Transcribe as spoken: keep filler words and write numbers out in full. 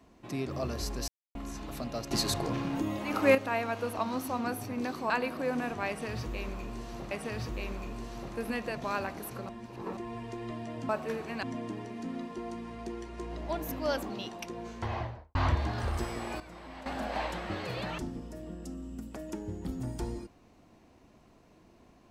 Hier alles, dis 'n fantastiese skool. Die goeie tye wat ons almal saam as vriende gehad, al die goeie onderwysers en onderwysers en dis net 'n baie lekker skool. Wat is ons skool is uniek.